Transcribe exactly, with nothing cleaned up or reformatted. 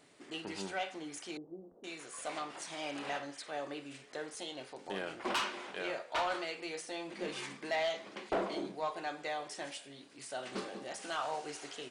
They distract me. These kids, these kids, some of them ten, eleven, twelve, maybe thirteen in football. Yeah. Yeah. They're automatically assume because you're black and you're walking up down tenth Street, you're selling drugs. That's not always the case.